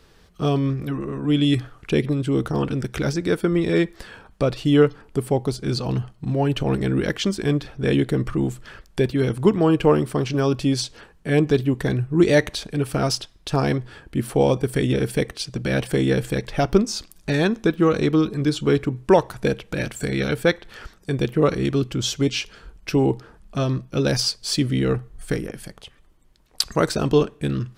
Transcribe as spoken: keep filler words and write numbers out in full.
um, really taken into account in the classic F M E A. But here the focus is on monitoring and reactions, and there you can prove that you have good monitoring functionalities and that you can react in a fast time before the failure effect, the bad failure effect happens, and that you are able in this way to block that bad failure effect, and that you are able to switch to um, a less severe failure effect. For example, in